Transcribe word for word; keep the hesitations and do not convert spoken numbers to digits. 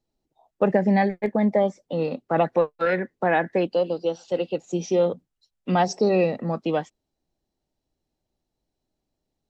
porque al final de cuentas, eh, para poder pararte y todos los días hacer ejercicio, más que motivación,